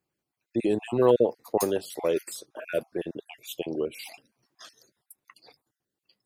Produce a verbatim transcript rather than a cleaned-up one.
The innumerable cornice lights had been extinguished.